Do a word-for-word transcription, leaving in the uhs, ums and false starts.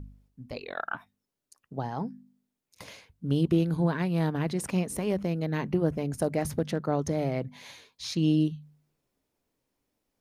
there. Well, me being who I am, I just can't say a thing and not do a thing. So guess what your girl did? She